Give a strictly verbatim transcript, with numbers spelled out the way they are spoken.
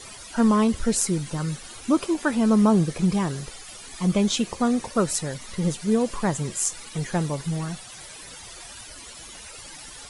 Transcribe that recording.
Her mind pursued them, looking for him among the condemned, and then she clung closer to his real presence and trembled more.